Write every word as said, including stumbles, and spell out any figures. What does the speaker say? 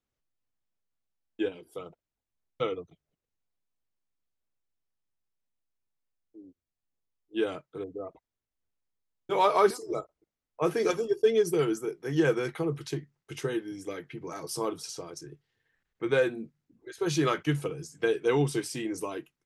Yeah, fair. Totally. Mm. Yeah, and then that. No, I, I see that. I think I think the thing is though is that they, yeah, they're kind of partic portrayed as like people outside of society, but then especially like Goodfellas, they they're also seen as like